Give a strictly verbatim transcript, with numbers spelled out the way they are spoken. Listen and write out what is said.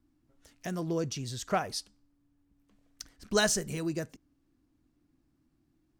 and the Lord Jesus Christ. Blessed, here we got the